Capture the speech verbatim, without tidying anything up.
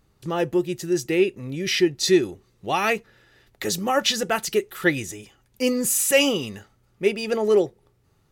MyBookie to this date, and you should too. Why? Because March is about to get crazy, insane, maybe even a little